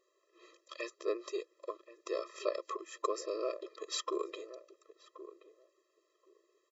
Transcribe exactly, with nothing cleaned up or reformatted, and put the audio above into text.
As the of their flight approached, Godzilla impaired Skrull again.